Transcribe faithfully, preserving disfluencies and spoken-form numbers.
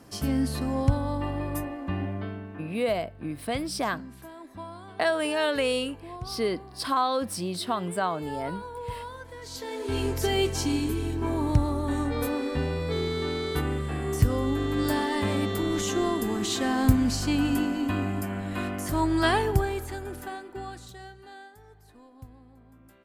线索，愉悦与分享。二零二零是超级创造年。我的声音最寂寞，从来不说我伤心，从来未曾犯过什么错。